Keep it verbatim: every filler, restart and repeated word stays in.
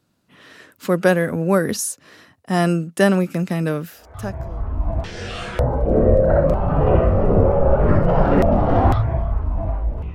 for better or worse. And then we can kind of tackle.